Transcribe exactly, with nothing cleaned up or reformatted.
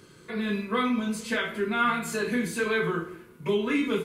And in Romans chapter nine said, whosoever believeth